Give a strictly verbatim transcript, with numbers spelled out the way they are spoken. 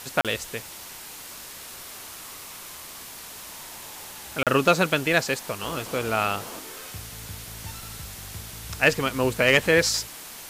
Está al este. La ruta serpentina es esto, ¿no? Esto es la... Ah, es que me gustaría hacer es